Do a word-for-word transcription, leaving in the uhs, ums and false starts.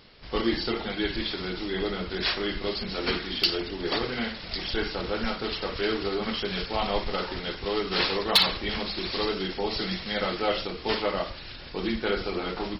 prvog srpnja dvije tisuće dvadeset druge godine, trideset prvog prosinca dvije tisuće dvadeset druge godine. I šesta zadnja točka, prijedlog za donošenje plana operativne provedbe programa aktivnosti u provedbi posebnih mjera zaštite od požara od interesa za Republiku